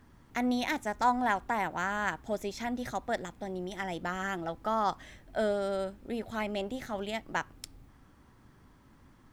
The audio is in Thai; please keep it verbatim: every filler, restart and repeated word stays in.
อันนี้อาจจะต้องแล้วแต่ว่า position ที่เขาเปิดรับตัวนี้มีอะไรบ้างแล้วก็เอ่อ requirement ที่เขาเรียกแบบ